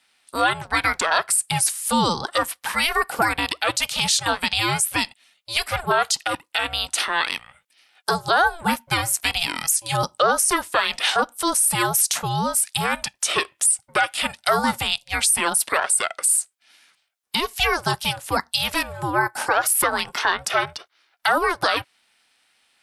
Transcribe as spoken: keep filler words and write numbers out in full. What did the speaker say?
LearnReaderDocs is full of pre-recorded educational videos that you can watch at any time. Along with those videos, you'll also find helpful sales tools and tips that can elevate your sales process. If you're looking for even more cross-selling content, our library